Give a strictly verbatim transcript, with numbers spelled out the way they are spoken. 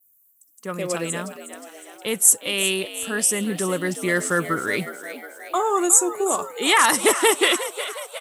Do you want me okay, to tell you now? It's a person who delivers beer for a brewery. Oh, that's so cool. Yeah.